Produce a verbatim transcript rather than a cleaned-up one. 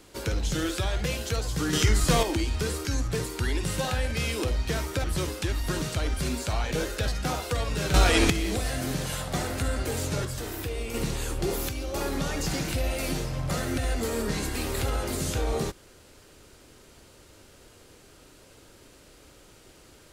Adventures I made just for you, so eat the scoop, it's green and slimy. Look at them of different types inside a desktop from the nineties. When our purpose starts to fade, we'll feel our minds decay, our memories become so